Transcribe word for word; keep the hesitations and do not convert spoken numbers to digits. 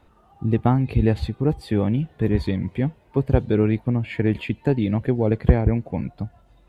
Le banche e le assicurazioni, per esempio, potrebbero riconoscere il cittadino che vuole creare un conto.